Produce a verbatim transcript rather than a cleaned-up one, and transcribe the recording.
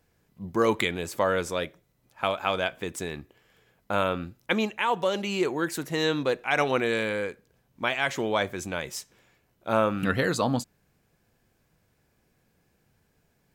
broken as far as like how, how that fits in. Um, I mean, Al Bundy, it works with him, but I don't want to, my actual wife is nice. Um, Her hair is almost